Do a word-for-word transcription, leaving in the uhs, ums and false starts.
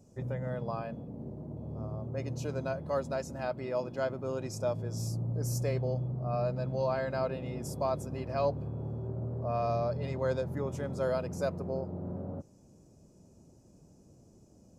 Everything are in line. Uh, making sure the car's nice and happy. All the drivability stuff is, is stable. Uh, and then we'll iron out any spots that need help. Uh, anywhere that fuel trims are unacceptable.